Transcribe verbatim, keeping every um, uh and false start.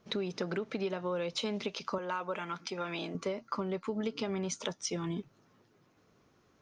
istituito gruppi di lavoro e centri che collaborano attivamente con le pubbliche amministrazioni.